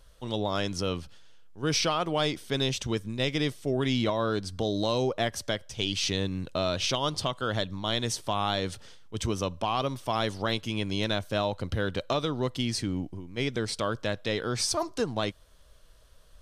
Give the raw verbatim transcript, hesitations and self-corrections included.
on the lines of Rachaad White finished with negative forty yards below expectation. Uh, Sean Tucker had minus five, which was a bottom five ranking in the N F L compared to other rookies who who made their start that day, or something like